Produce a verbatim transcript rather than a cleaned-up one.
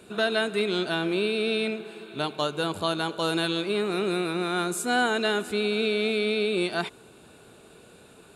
البلد الأمين لقد خلقنا الإنسان في أحسن